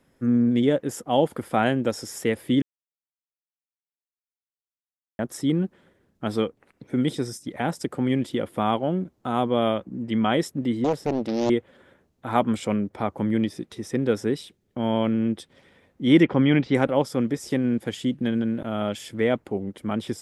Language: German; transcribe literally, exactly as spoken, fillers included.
Mir ist aufgefallen, dass es sehr viel ziehen. Also, für mich ist es die erste Community-Erfahrung, aber die meisten, die hier sind, die haben schon 'n paar Communities hinter sich. Und jede Community hat auch so 'n bisschen verschiedenen, äh, Schwerpunkt. Manche